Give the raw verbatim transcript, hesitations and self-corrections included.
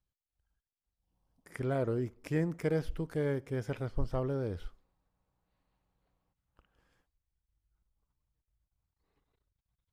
Claro, ¿y quién crees tú que, que es el responsable de eso?